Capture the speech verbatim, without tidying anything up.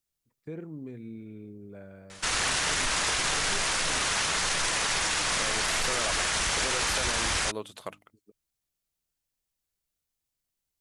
ترم ال يعني في السنة الرابعة، فاضل لك سنة إن شاء الله وتتخرج.